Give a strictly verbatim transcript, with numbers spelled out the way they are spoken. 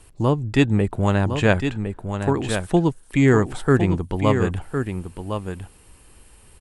Love did make one abject, for it was full of fear of hurting the beloved.